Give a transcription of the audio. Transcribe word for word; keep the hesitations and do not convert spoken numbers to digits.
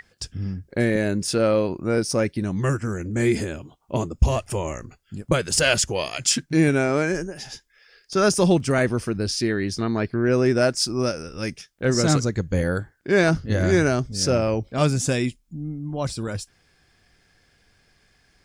Mm. And so that's like, you know, murder and mayhem on the pot farm yep. by the Sasquatch, you know. And so that's the whole driver for this series. And I'm like, really? That's like, everybody sounds like, like a bear. Yeah. Yeah. You know, yeah. So I was going to say, watch the rest.